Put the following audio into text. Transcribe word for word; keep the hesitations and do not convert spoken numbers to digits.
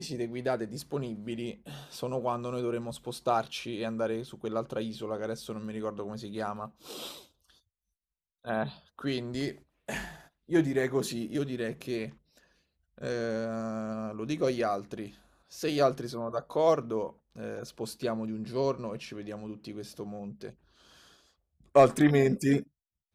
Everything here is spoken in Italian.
visite guidate disponibili sono quando noi dovremmo spostarci e andare su quell'altra isola che adesso non mi ricordo come si chiama. Eh, quindi io direi così, io direi che eh, lo dico agli altri. Se gli altri sono d'accordo, eh, spostiamo di un giorno e ci vediamo tutti questo monte. Altrimenti